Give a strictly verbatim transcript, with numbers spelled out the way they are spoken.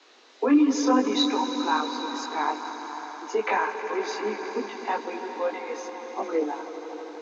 When you saw these storm clouds in the sky, Zika received would everybody is umbrella.